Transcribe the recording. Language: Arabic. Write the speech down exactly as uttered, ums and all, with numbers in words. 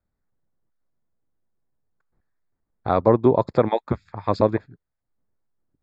آه، برضو اكتر موقف حصل لي.